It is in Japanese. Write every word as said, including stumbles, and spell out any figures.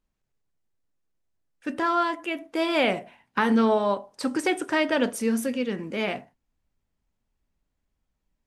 蓋を開けて、あの、直接変えたら強すぎるんで、